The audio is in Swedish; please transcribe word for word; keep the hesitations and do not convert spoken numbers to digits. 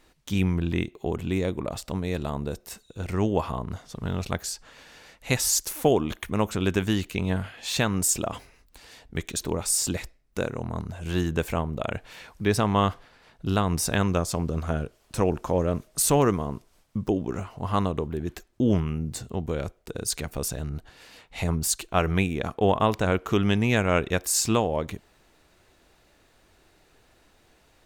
Gimli och Legolas, de är landet Rohan, som är någon slags hästfolk men också lite vikingakänsla. Mycket stora slätter och man rider fram där. Och det är samma landsända som den här trollkaren Saruman bor, och han har då blivit ond och börjat eh, skaffa sig en hemsk armé, och allt det här kulminerar i ett slag